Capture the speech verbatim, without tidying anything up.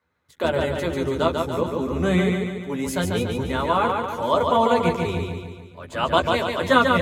राजकारण्यांच्या विरोधात फुडो करूनय पुलिसांनी गुन्यांवाआड खर पावलां घेतलीं. अजापांतलें अजाप.